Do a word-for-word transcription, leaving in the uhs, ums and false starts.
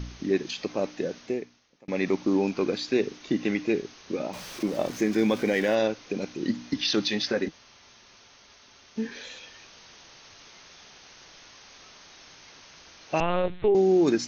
家でちょっとパッてやってたまに録音とかして聞いてみて、うわうわ全然うまくないなーってなって意気消沈したり。ああ、そうです